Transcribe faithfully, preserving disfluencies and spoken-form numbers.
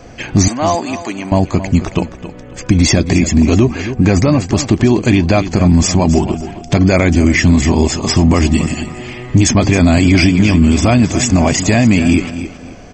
знал и понимал как никто. В пятьдесят третьем году Газданов поступил редактором на «Свободу». Тогда радио еще называлось «Освобождение». Несмотря на ежедневную занятость новостями и